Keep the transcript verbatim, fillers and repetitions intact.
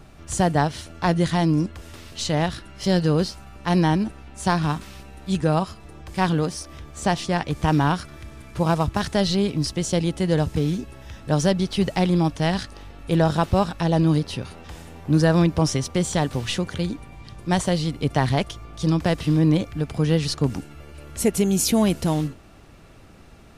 Sadaf, Adriani, Cher, Firdoz, Hanan, Sarah, Igor, Carlos, Safia et Tamar pour avoir partagé une spécialité de leur pays, leurs habitudes alimentaires et leur rapport à la nourriture. Nous avons une pensée spéciale pour Chokri, Massajid et Tarek qui n'ont pas pu mener le projet jusqu'au bout. Cette émission est en